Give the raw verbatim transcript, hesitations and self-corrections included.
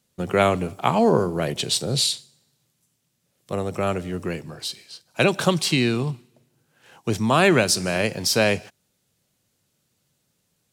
on the ground of our righteousness, but on the ground of your great mercies. I don't come to you with my resume and say,